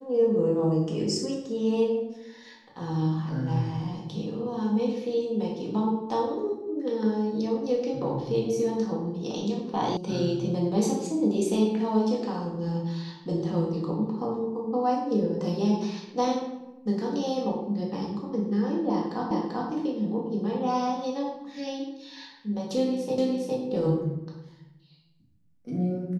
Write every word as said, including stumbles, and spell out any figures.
như vừa rồi kiểu Squid Game, ờ, hoặc là À, kiểu ờ, mấy phim mà kiểu bom tấn, ờ, giống như cái bộ ừm, phim siêu anh hùng dạng giống vậy thì thì mình mới sắp xếp mình đi xem thôi, chứ còn ờ, bình thường thì cũng không không có quá nhiều thời gian. Đang mình có nghe một người bạn của mình nói là có cái phim Hàn Quốc gì mới ra, nghe nó cũng hay mà chưa đi xem chưa đi xem được. ừm.